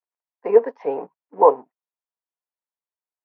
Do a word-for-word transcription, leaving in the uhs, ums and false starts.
The other team won.